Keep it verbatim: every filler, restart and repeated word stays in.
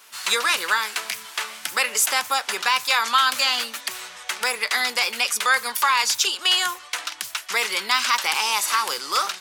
You're ready, right? Ready to step up your backyard mom game? Ready to earn that next burger and fries cheat meal? Ready to not have to ask how it looks?